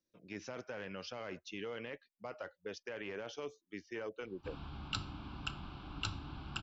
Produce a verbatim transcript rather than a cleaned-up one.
gizartearen osagai txiroenek batak besteari erasoz bizirauten dute.